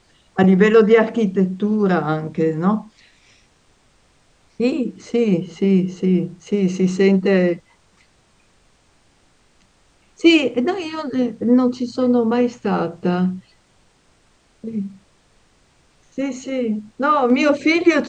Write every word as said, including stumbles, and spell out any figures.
a livello di architettura anche, no? Sì, sì, sì, sì, sì, si sente. Sì, no, io eh, non ci sono mai stata. Sì, sì, sì. No, mio figlio